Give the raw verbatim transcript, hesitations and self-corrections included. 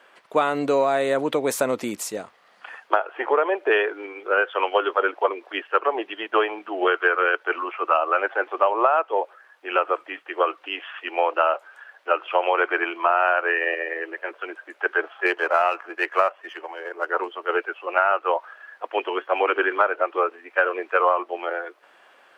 quando hai avuto questa notizia? Ma sicuramente, adesso non voglio fare il qualunquista, però mi divido in due per, per Lucio Dalla, nel senso, da un lato il lato artistico altissimo, da, dal suo amore per il mare, le canzoni scritte per sé, per altri, dei classici come la Caruso che avete suonato, appunto questo amore per il mare tanto da dedicare un intero album